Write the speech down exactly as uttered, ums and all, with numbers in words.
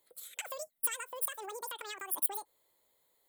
foodie, so I love food stuff, and when they start coming out with all this exquisite